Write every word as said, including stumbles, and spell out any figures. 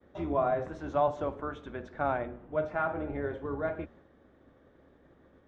Wise, this is also first of its kind. What's happening here is we're recognizing